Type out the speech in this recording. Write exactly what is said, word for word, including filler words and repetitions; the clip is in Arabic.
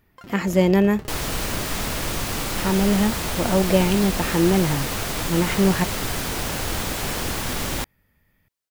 أحزاننا حملها وأوجاعنا تحملها ونحن حتى